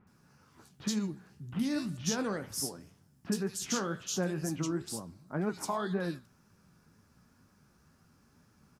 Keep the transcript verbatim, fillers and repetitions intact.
to give generously to this church that is in Jerusalem. I know it's hard to